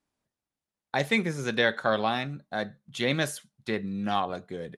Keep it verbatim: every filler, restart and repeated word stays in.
I think this is a Derek Carr line. Uh, Jameis did not look good